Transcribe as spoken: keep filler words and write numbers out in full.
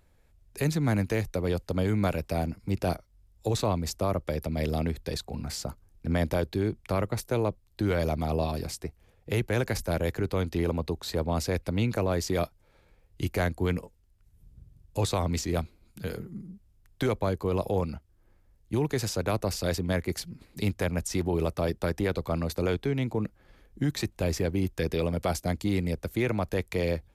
Ensimmäinen tehtävä, jotta me ymmärretään, mitä osaamistarpeita meillä on yhteiskunnassa, niin meidän täytyy tarkastella työelämää laajasti. Ei pelkästään rekrytointi-ilmoituksia, vaan se, että minkälaisia ikään kuin osaamisia työpaikoilla on. Julkisessa datassa esimerkiksi internetsivuilla tai, tai tietokannoista löytyy niin kuin yksittäisiä viitteitä, joilla me päästään kiinni, että firma tekee